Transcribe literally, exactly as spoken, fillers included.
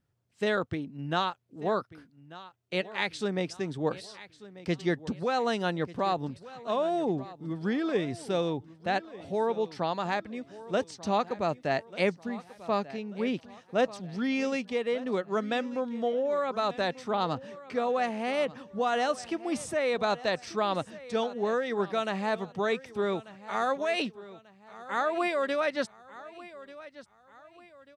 therapy not work. Therapy not it work. actually makes not, things worse because you're worse. dwelling on your problems. Oh, your problems. really? So really? that horrible so trauma happened to you? Let's talk about that every fucking week. Let's really get into it. Remember more about that trauma. Go ahead. What else can we say about that trauma? Don't worry, we're going to have a breakthrough. Are we? Are we? Or do I just...